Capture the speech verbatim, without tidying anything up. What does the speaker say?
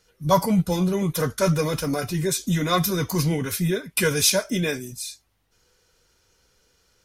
Va compondre un tractat de matemàtiques i un altre de cosmografia que deixà inèdits.